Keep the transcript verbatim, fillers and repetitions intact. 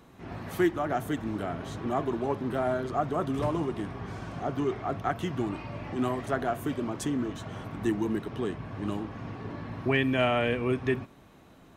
Faith, I got faith in them guys. You know, I go to war with them guys. I do, I do this all over again. I do it. I, I keep doing it. You know, because I got faith in my teammates that they will make a play. You know. When uh, did